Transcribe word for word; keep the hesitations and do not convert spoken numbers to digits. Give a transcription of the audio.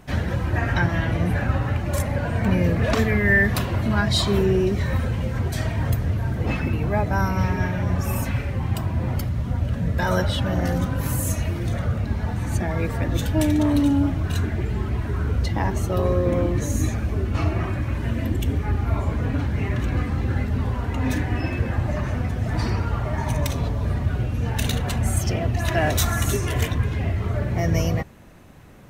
um, new glitter washi, pretty rub-ons, embellishments. Sorry for the camera. Tassels. Stamp sets. And then